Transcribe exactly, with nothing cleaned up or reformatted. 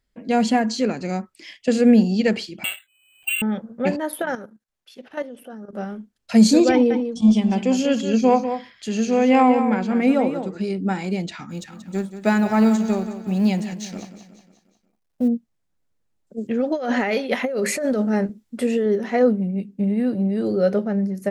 要夏季了，这个这是米一的枇杷，嗯，那那算了，琵琶就算了吧。很新鲜，很新鲜的，就是只是说，只是说要马上没有了就可以买一点尝一尝，就不然的话就是就明年才吃了。嗯，如果还还有剩的话，就是还有余余余额的话，那就再